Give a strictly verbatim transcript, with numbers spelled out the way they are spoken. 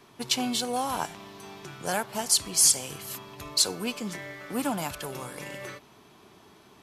It changed a lot. Let our pets be safe so we can we don't have to worry.